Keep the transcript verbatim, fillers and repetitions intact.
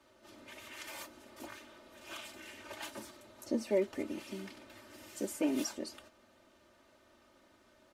Just very pretty. It's the same as just